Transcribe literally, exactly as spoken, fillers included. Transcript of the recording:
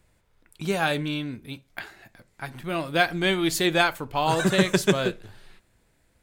Yeah, I mean, I don't know that maybe we save that for politics, but